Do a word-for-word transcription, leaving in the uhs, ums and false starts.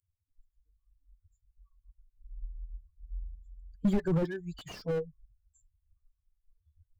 Я говорю Вики Шоу.